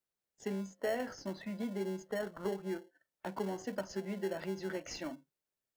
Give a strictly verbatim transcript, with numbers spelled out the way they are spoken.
Ces mystères sont suivis des mystères glorieux, à commencer par celui de la résurrection.